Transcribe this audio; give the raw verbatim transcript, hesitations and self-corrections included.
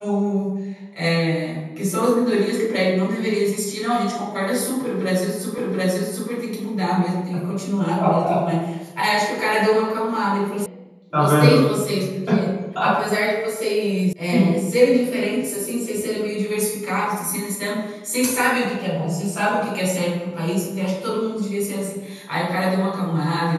é, que são as minorias que para ele não deveria existir. Não, a gente concorda super, o Brasil super, o Brasil super tem que mudar mesmo, tem que continuar e tudo mais. Aí acho que o cara deu uma acalmada e falou assim, tá gostei vendo? De vocês, porque apesar de vocês é, serem diferentes, assim, vocês serem meio diversificados, assim, vocês sabem o que é bom, vocês sabem o que é certo pro país, então acho que todo mundo devia ser assim. Aí o cara deu uma acalmada.